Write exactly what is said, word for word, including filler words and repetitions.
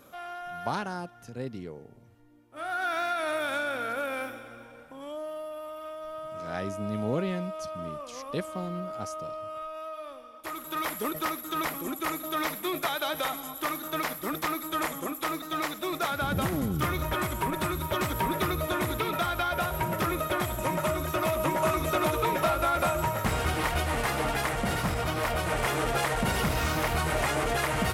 Bharat Radio. Reisen im Orient mit Stefan Aster.